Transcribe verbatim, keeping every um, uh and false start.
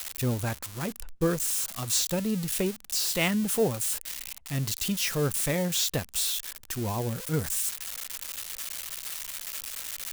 till that ripe birth of studied fate stand forth, and teach her fair steps to our earth.